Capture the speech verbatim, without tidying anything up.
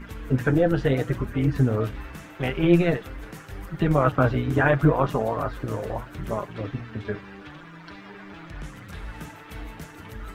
en fornemmelse af, at det kunne blive til noget. Men ikke, det må jeg også bare sige, jeg blev også overrasket over, hvor, hvor det blev.